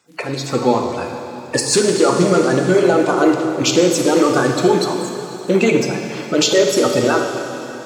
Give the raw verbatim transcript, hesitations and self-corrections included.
kann nicht verborgen bleiben. Es zündet ja auch niemand eine Öllampe an und stellt sie dann unter einen Tontopf. Im Gegenteil, man stellt sie auf den Lampen.